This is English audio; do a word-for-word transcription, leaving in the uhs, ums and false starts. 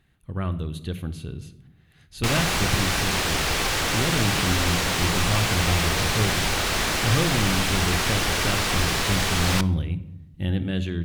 around those differences. So that's the piece. The other instrument we've been talking about is the Hogan. The Hogan is a self-assessment instrument only, and it measures